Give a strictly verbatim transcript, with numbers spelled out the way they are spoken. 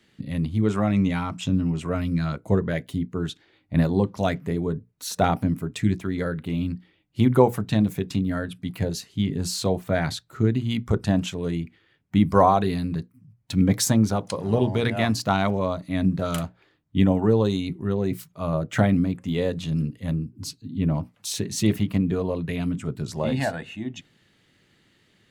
And he was running the option and was running uh, quarterback keepers, and it looked like they would stop him for two to three yard gain. He would go for ten to fifteen yards because he is so fast. Could he potentially be brought in to, to mix things up a little oh, bit yeah. against Iowa and, uh, you know, really, really uh, try and make the edge and, and you know, see, see if he can do a little damage with his legs? He had a huge